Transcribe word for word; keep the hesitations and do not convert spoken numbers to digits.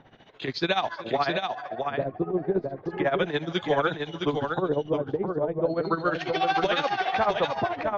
Kicks it out. Kicks it out. Wide. Gavin into the corner. Into the corner. Go in reverse. Go in reverse.